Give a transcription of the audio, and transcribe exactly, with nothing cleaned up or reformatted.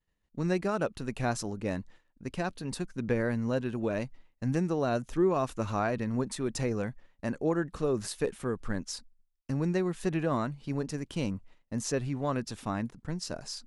When they got up to the castle again, the captain took the bear and led it away, and then the lad threw off the hide and went to a tailor, and ordered clothes fit for a prince. And when they were fitted on, he went to the king, and said he wanted to find the princess.